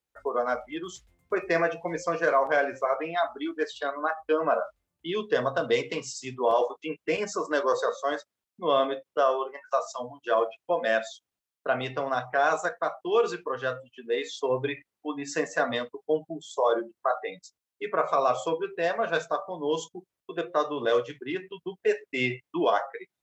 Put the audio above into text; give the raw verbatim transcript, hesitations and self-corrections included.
coronavírus foi tema de comissão geral realizada em abril deste ano na Câmara. E o tema também tem sido alvo de intensas negociações no âmbito da Organização Mundial de Comércio. Tramitam na Casa quatorze projetos de lei sobre o licenciamento compulsório de patentes. E para falar sobre o tema, já está conosco o deputado Léo de Brito, do P T do Acre.